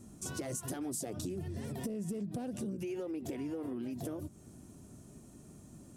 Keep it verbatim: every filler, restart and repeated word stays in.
Ya estamos aquí desde el Parque Hundido, mi querido Rulito.